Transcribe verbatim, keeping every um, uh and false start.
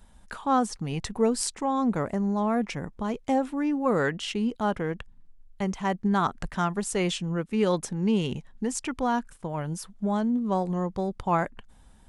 caused me to grow stronger and larger by every word she uttered, and had not the conversation revealed to me Mister Blackthorn's one vulnerable part,